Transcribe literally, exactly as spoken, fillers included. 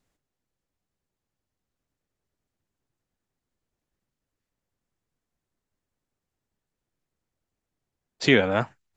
Sí, ¿verdad?